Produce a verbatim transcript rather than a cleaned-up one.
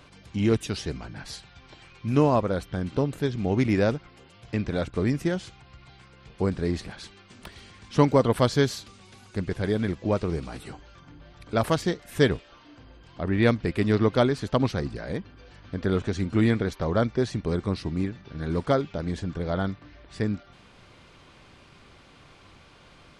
y ocho semanas. No habrá hasta entonces movilidad entre las provincias o entre islas. Son cuatro fases que empezarían el cuatro de mayo. La fase cero. Abrirían pequeños locales, estamos ahí ya, ¿eh? Entre los que se incluyen restaurantes sin poder consumir en el local. También se entregarán... Se